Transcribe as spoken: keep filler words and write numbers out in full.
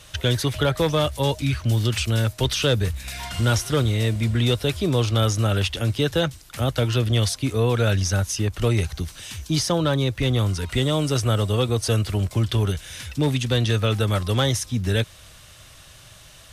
mieszkańców Krakowa o ich muzyczne potrzeby. Na stronie biblioteki można znaleźć ankietę, a także wnioski o realizację projektów. I są na nie pieniądze. Pieniądze z Narodowego Centrum Kultury. Mówić będzie Waldemar Domański, dyrektor